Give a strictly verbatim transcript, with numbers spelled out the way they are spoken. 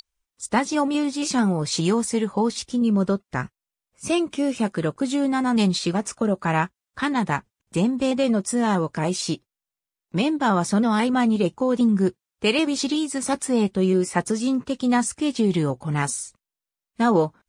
スタジオミュージシャンを使用する方式に戻った。せんきゅうひゃくろくじゅうななねんしがつ頃からカナダ、全米でのツアーを開始。メンバーはその合間にレコーディング、テレビシリーズ撮影という殺人的なスケジュールをこなす。なお、